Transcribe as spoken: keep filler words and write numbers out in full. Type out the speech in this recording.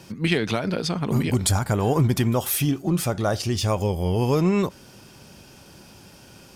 Michael Klein, da ist er. Hallo Michael. Guten Tag, hallo. Und mit dem noch viel unvergleichlicheren